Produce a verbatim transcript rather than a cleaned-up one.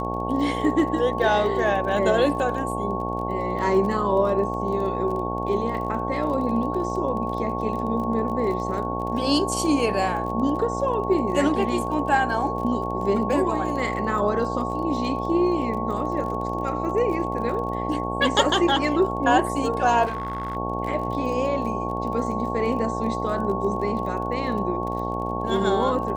Legal, cara. Adoro é, história assim. É, aí na hora, assim, eu, eu, ele até hoje, ele nunca soube que aquele foi meu primeiro beijo, sabe? Mentira! Nunca soube. Você aquele... nunca quis contar, não? No, vergonha, vergonha, né? Na hora eu só fingi que, nossa, já tô acostumada a fazer isso, entendeu? E só seguindo o fluxo. Ah, sim, claro. É porque ele, tipo assim, diferente da sua história dos dentes batendo, uhum. um outro,